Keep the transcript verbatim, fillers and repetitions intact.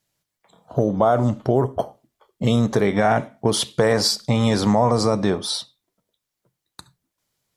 Roubar um porco e entregar os pés em esmolas a Deus.